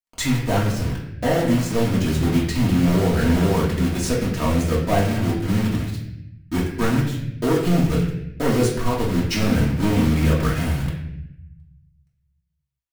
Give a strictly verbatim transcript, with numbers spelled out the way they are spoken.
two thousand. All these languages will be tuned more and more to the second times the bilingual communities. With French, or English, or less probably German ruling the upper hand.